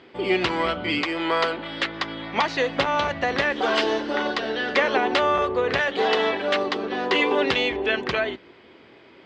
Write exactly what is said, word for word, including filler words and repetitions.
You know I be human. Mash it out, let go. Girl, I know go let go. Even if them try.